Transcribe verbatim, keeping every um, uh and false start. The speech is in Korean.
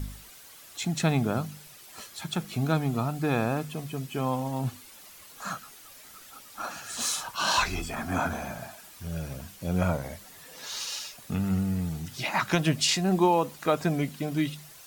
칭찬인가요? 살짝 긴가민가 한데 점점점. 아, 이게 애매하네. 네, 애매하네. 음, 약간 좀 치는 것 같은 느낌도